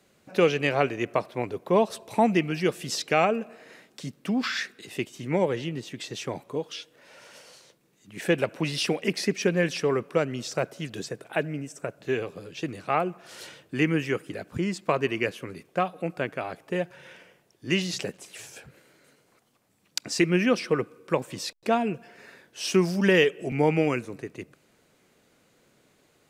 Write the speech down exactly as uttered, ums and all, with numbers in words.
Le directeur général des départements de Corse prend des mesures fiscales qui touchent effectivement au régime des successions en Corse. Du fait de la position exceptionnelle sur le plan administratif de cet administrateur général, les mesures qu'il a prises par délégation de l'État ont un caractère législatif. Ces mesures sur le plan fiscal se voulaient, au moment où elles ont été